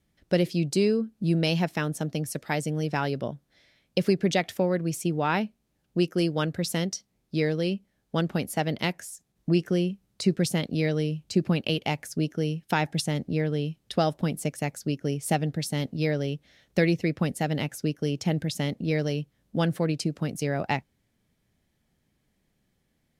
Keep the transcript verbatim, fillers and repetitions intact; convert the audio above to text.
But if you do, you may have found something surprisingly valuable. If we project forward, we see why. Weekly, one percent. Yearly, one point seven x. Weekly, two percent yearly, two point eight x weekly, five percent yearly, twelve point six x weekly, seven percent yearly, thirty-three point seven x weekly, ten percent yearly, one hundred forty-two point zero x.